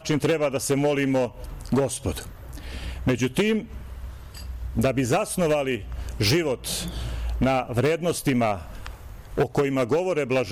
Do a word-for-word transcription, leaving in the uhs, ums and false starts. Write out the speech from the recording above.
čim treba da se molimo Gospodu. Međutim, da bi zasnovali život na vrednostima o kojima govore blaženi